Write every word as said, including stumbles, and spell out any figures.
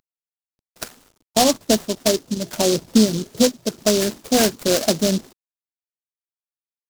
All special fights in the Coliseum pit the player's character against